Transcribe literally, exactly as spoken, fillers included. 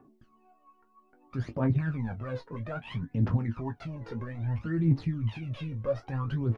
Despite having a breast reduction in twenty fourteen to bring her thirty-two kilogram bust down to a